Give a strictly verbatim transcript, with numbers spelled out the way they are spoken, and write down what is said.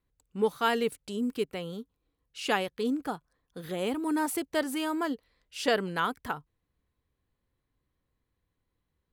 مخالف ٹیم کے تئیں شائقین کا غیر مناسب طرز عمل شرمناک تھا۔